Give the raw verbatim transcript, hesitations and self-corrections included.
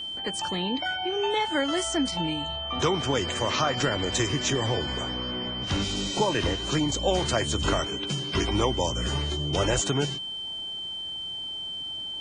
It's cleaned. You never listen to me. Don't wait for Hydrama to hit your home. Qualinet cleans all types of carpet with no bother. One estimate?